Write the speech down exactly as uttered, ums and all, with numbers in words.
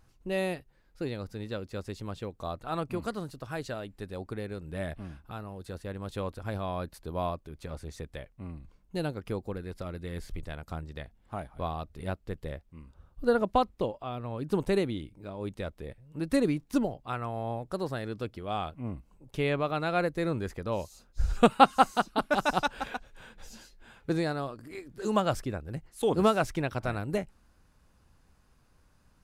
でそういうのが普通にじゃあ打ち合わせしましょうかって、あの今日加藤さんちょっと歯医者行ってて遅れるんで、うん、あの打ち合わせやりましょうって、はいはいっつってわーって打ち合わせしてて、うん、でなんか今日これですあれですみたいな感じで、はいはい、わーってやってて、うん、でなんかパッとあのいつもテレビが置いてあって、でテレビいつも、あのー、加藤さんいるときは、うん、競馬が流れてるんですけど別にあの馬が好きなんでね、そうです、馬が好きな方なんで